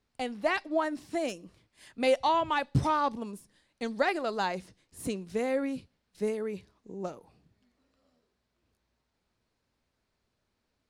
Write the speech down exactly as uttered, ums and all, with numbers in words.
And that one thing made all my problems in regular life seem very, very low.